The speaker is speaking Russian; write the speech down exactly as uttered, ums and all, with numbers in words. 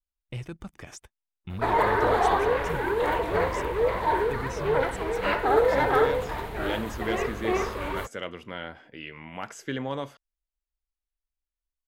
Этот подкаст мы рекомендуем слушать. Я Нил Сугацкий здесь, Настя Радужная и Макс Филимонов.